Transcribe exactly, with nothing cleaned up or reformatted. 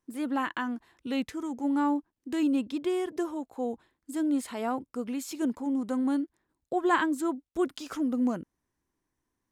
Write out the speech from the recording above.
जेब्ला आं लैथो रुगुंआव दैनि गिदिर दोहौखौ जोंनि सायाव गोग्लैसिगोनखौ नुदोंमोन, अब्ला आं जोबोद गिख्रंदोंमोन।